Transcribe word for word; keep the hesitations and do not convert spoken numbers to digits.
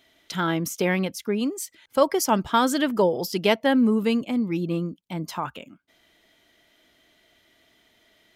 time staring at screens, focus on positive goals to get them moving and reading and talking.